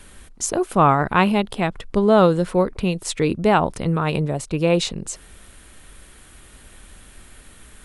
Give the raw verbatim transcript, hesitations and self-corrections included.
So far, I had kept below the fourteenth Street belt in my investigations.